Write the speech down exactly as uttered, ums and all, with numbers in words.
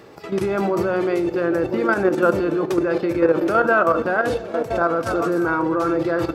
پیری مزاحم اینترنتی و نجات دو کودک گرفتار در آتش توسط ماموران گشت